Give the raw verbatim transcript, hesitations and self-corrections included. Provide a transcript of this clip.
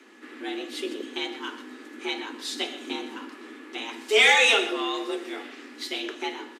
Ready? Shaking head up, head up, stay, head up, back. There you go, good girl. Stay, head up.